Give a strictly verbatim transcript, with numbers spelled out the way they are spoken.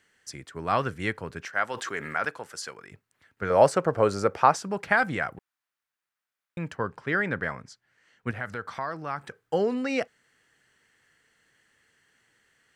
to allow the vehicle to travel to a medical facility, but it also proposes a possible caveat toward clearing their balance would have their car locked only